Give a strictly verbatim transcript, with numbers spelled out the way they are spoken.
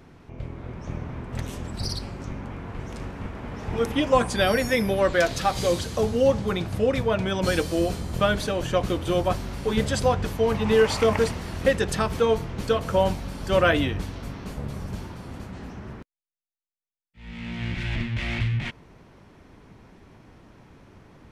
Well, if you'd like to know anything more about Tough Dog's award-winning forty-one millimeter bore foam cell shock absorber, or you'd just like to find your nearest stockist, head to tough dog dot com dot A U.